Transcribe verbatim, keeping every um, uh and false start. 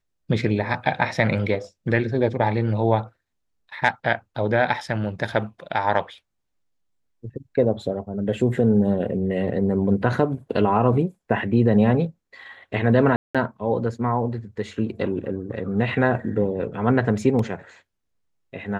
مش اللي حقق أحسن إنجاز. ده اللي تقدر تقول عليه إن هو حقق، أو ده أحسن منتخب عربي. بشوف كده بصراحة، أنا بشوف إن إن إن المنتخب العربي تحديدا يعني، إحنا دايما عندنا عقدة اسمها عقدة التشريق، ال- ال- إن إحنا ب- عملنا تمثيل مشرف. إحنا